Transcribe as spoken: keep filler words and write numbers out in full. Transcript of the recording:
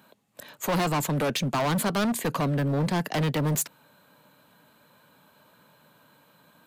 Vorher war vom Deutschen Bauernverband für kommenden Montag eine Demonstration